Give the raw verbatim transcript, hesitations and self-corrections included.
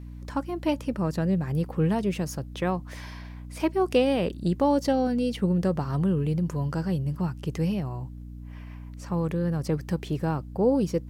턱앤패티 버전을 많이 골라주셨었죠. 새벽에 이 버전이 조금 더 마음을 울리는 무언가가 있는 것 같기도 해요. 서울은 어제부터 비가 왔고 이제